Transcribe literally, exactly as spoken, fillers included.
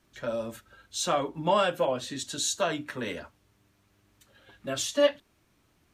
curve. So my advice is to stay clear. Now step